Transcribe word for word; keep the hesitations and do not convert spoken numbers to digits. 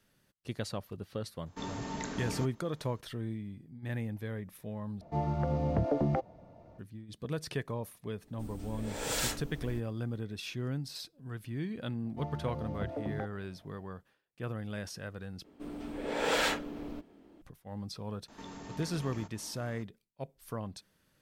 kick us off with the first one. Yeah, so we've got to talk through many and varied forms reviews, but let's kick off with number one, which is typically a limited assurance review. And what we're talking about here is where we're gathering less evidence, performance audit. But this is where we decide upfront